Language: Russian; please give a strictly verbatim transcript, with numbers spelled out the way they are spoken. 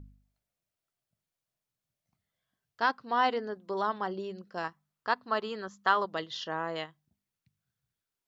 Как Маринет была малинка, как Марина стала большая.